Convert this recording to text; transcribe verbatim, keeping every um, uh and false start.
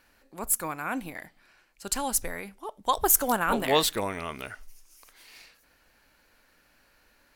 what's going on here? So tell us, Barry, what what was going on what there? What was going on there?